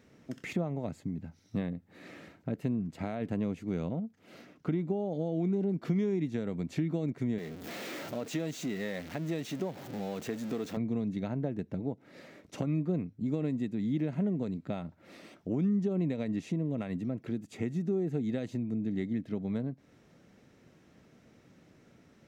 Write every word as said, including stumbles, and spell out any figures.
꼭 필요한 것 같습니다. 네. 하여튼 잘 다녀오시고요. 그리고 어, 오늘은 금요일이죠, 여러분. 즐거운 금요일. 어, 지연 씨, 예, 한지연 씨도 어, 제주도로 전근 온 지가 한 달 됐다고. 전근, 이거는 이제 또 일을 하는 거니까 온전히 내가 이제 쉬는 건 아니지만 그래도 제주도에서 일하시는 분들 얘기를 들어보면은